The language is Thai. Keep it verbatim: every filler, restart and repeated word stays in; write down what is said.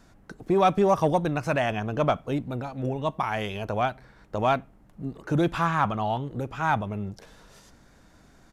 พี่ว่าพี่ว่าเขาก็เป็นนักแสดงไงมันก็แบบเอ้ยมันก็มูนก็ไปไงแต่ว่าแต่ว่าคือด้วยภาพอะน้องด้วยภาพอะมัน